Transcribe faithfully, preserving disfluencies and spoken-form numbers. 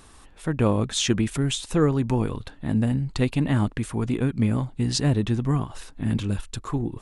for dogs should be first thoroughly boiled and then taken out before the oatmeal is added to the broth and left to cool.